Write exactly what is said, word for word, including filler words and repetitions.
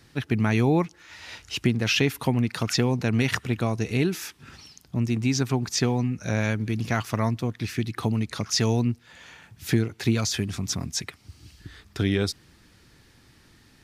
Ich bin Major, ich bin der Chef Kommunikation der Mech-Brigade elf und in dieser Funktion äh, bin ich auch verantwortlich für die Kommunikation für Trias fünfundzwanzig. Trias